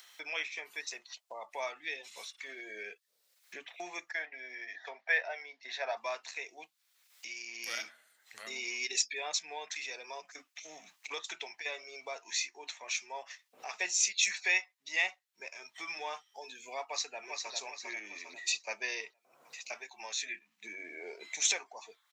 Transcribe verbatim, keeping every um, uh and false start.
moi, je suis un peu sceptique par rapport à lui, hein, parce que je trouve que le, son père a mis déjà la barre très haute et, ouais, et l'expérience montre généralement que pour, lorsque ton père a mis une barre aussi haute, franchement, en fait, si tu fais bien, mais un peu moins, on ne verra pas ça de la même façon que si tu avais, si tu avais commencé de, de, tout seul, quoi.